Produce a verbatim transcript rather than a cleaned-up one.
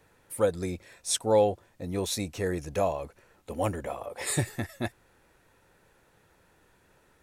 Fred Lee, scroll, and you'll see Carrie the dog, the wonder dog.